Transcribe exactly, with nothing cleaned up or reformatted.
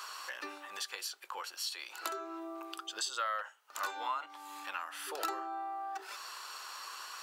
and in this case, of course, it's C. So this is our, our one and our four.